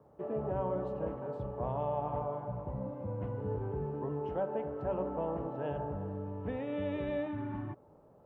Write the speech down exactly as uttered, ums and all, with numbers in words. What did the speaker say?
Sleeping hours take us far from traffic, telephones, and